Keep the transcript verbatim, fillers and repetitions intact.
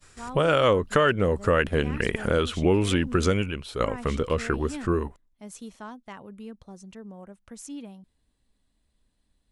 Well, Cardinal, cried Henry, as Wolsey presented himself and the usher withdrew, as he thought that would be a pleasanter mode of proceeding.